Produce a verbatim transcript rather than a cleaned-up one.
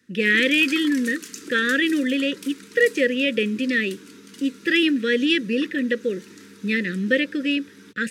ഗ്യാരേജിൽ നിന്ന് കാറിനുള്ളിലെ ഇത്ര ചെറിയ ഡെന്റിനായി ഇത്രയും വലിയ ബിൽ കണ്ടപ്പോൾ ഞാൻ അമ്പരക്കുകയും